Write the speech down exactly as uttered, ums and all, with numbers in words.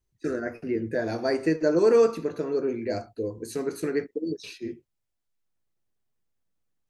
Sono della clientela, vai te da loro o ti portano loro il gatto? E sono persone che conosci?